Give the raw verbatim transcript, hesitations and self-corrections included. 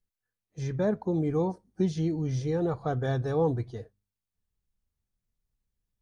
ji ber ku mirov bijî û jiyana xwe berdewam bike.